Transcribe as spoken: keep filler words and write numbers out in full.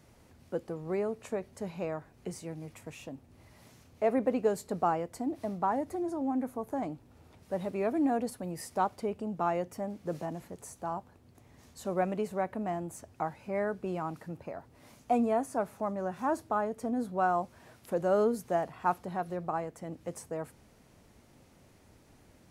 But the real trick to hair is your nutrition. Everybody goes to biotin, and biotin is a wonderful thing. But have you ever noticed when you stop taking biotin, the benefits stop? So Remedies recommends our hair beyond compare. And yes, our formula has biotin as well. For those that have to have their biotin, it's there.